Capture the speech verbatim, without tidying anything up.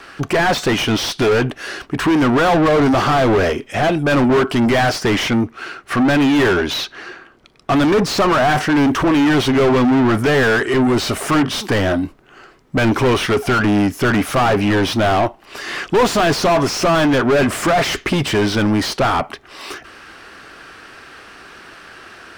gas station stood between the railroad and the highway. It hadn't been a working gas station for many years. On the midsummer afternoon twenty years ago when we were there, it was a fruit stand. Been closer to thirty, thirty-five years now. Lois and I saw the sign that read fresh peaches and we stopped.